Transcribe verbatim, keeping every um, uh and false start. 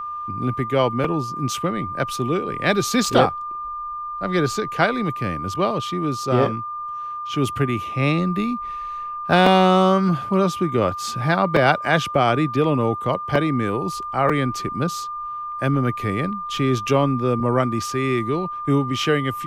Olympic gold medals in swimming, absolutely. And a sister. Yep. Don't forget a sister, Kaylee McKean as well. She was um, yep. she was pretty handy. Um, what else we got? How about Ash Barty, Dylan Alcott, Paddy Mills, Arian Titmus, Emma McKeon. Cheers, John the Morundi Sea Eagle, who will be sharing a few